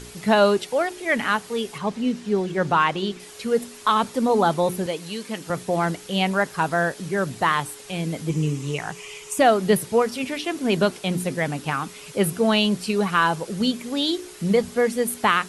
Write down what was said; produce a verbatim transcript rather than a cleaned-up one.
coach, or if you're an athlete, help you fuel your body to its optimal level so that you can perform and recover your best in the new year. So the Sports Nutrition Playbook Instagram account is going to have weekly myth versus fact